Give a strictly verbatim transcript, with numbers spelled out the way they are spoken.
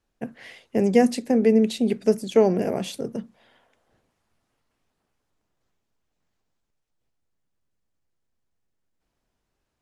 Yani gerçekten benim için yıpratıcı olmaya başladı.